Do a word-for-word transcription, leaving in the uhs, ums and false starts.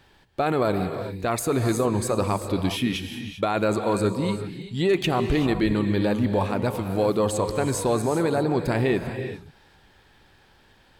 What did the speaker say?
بنابراین در سال هزار و نهصد و هفتاد و شش بعد از آزادی یک کمپین بین المللی با هدف وادار ساختن سازمان ملل متحد